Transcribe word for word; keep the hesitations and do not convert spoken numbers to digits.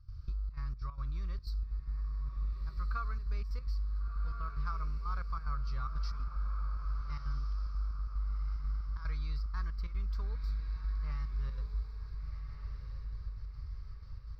and drawing units. After covering the basics, we'll learn how to modify our geometry and how to use annotating tools and uh,